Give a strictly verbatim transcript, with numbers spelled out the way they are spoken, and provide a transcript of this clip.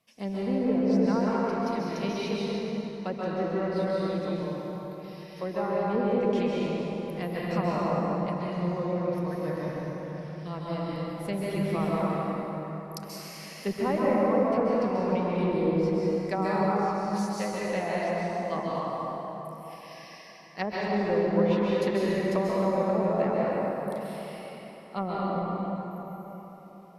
And lead us not into temptation, but deliver us from evil. For thine is the kingdom, and the power, and the glory forever. Amen. Thank you, Father. The title of our testimony is God's Steadfast Love. Actually, the worship today is talking about that. Um,